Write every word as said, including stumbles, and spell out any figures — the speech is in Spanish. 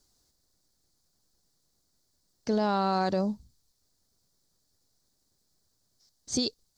Claro. Sí,